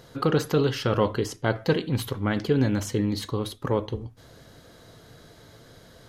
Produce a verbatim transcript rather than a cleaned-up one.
Використали широкий спектр інструментів ненасильницького спротиву.